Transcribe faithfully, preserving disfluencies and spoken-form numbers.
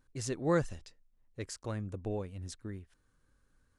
"Is it worth it?" exclaimed the boy in his grief.